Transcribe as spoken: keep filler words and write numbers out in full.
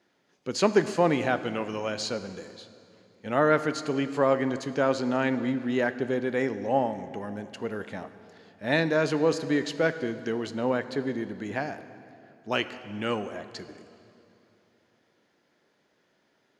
But something funny happened over the last seven days. In our efforts to leapfrog into two thousand nine, we reactivated a long dormant Twitter account. And as it was to be expected, there was no activity to be had. Like no activity.